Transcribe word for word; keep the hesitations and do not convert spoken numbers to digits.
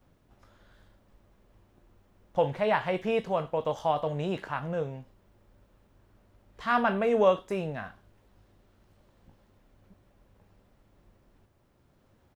ผมแค่อยากให้พี่ทวนโปรโตคอลตรงนี้อีกครั้งหนึ่งถ้ามันไม่เวิร์กจริงอ่ะ